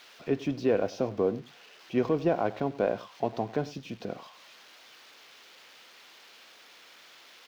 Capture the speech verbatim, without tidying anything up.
étudie à la Sorbonne, puis revient à Quimper en tant qu'instituteur.